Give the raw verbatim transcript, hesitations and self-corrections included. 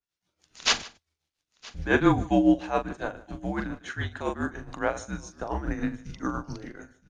Meadow vole habitat devoid of tree cover and grasses dominated the herb layer.